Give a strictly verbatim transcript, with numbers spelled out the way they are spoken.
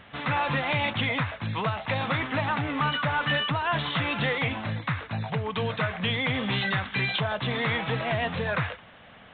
Навеки в ласковый плен маркаты площадей. Будут огни меня встречать и ветер.